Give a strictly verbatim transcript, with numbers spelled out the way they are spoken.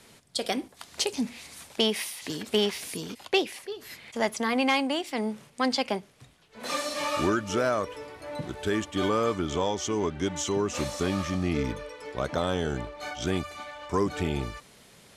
Chicken. Chicken. Beef. Beef. Beef. Beef. Beef. Beef. So that's ninety-nine beef and one chicken. Word's out. The taste you love is also a good source of things you need, like iron, zinc, protein.